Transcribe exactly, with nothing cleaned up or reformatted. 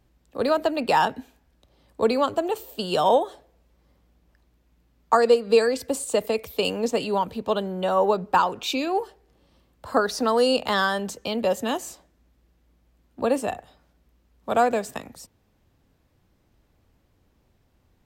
What do you want them to get? What do you want them to feel? Are they very specific things that you want people to know about you personally and in business? What is it? What are those things?